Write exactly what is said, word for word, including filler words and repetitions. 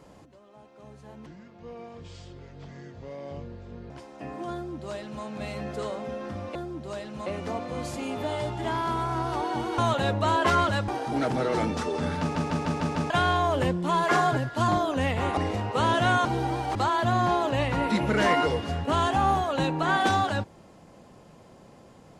La cosa mi va, se mi va. Quando è il momento, quando è il momento, e dopo si vedrà. Parole, parole, una parola ancora. Parole, parole, parole, parole, parole. Ti prego. Parole, parole.